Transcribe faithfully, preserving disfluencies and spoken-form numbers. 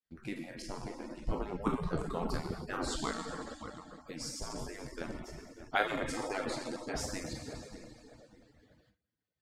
give him something that he probably wouldn't have gotten elsewhere, is something that I think it's the best thing to do.